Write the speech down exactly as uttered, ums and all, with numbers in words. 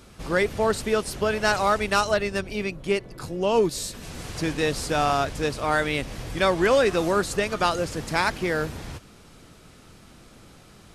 Great force field splitting that army, not letting them even get close to this uh, to this army. And you know, really the worst thing about this attack here